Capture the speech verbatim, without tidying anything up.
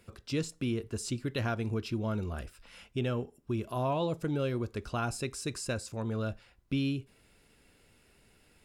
Just be it, the secret to having what you want in life. You know, we all are familiar with the classic success formula. Be